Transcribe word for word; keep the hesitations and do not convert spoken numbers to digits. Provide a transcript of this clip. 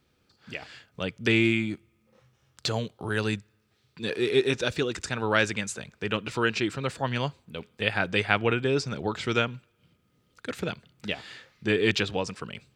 Yeah. Like, they don't really... It, it, I feel like it's kind of a rise against thing. They don't differentiate from their formula. Nope. They have, they have what it is, and it works for them. Good for them. Yeah. It just wasn't for me.